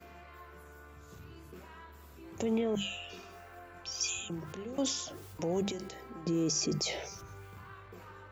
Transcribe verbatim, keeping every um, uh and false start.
Поняла. семь плюс будет десять.